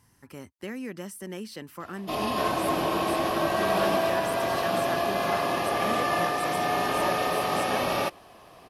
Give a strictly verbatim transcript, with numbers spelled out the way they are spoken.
Market. They're your destination for unbeatable savings.